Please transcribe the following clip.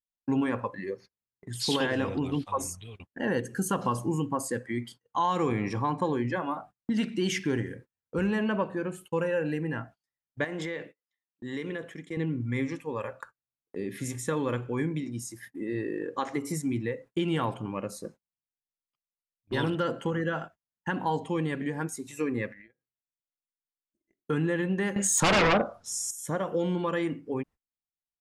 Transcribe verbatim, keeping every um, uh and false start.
Sulumu yapabiliyor. E, sol Sol ayağıyla aralar uzun pas. falan, doğru. Evet, kısa pas, uzun pas yapıyor. Ağır oyuncu, hantal oyuncu ama ligde iş görüyor. Önlerine bakıyoruz. Torreira, Lemina. Bence Lemina Türkiye'nin mevcut olarak e, fiziksel olarak oyun bilgisi, e, atletizmiyle en iyi altı numarası. Doğru. Yanında Torreira hem altı oynayabiliyor hem sekiz oynayabiliyor. Önlerinde Sara var. Sara on numarayı oynuyor.